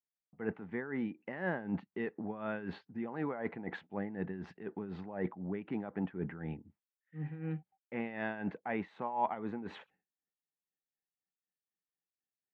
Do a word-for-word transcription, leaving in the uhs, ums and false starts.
But at the very end, it was the only way I can explain it is it was like waking up into a dream. Mm-hmm. And I saw I was in this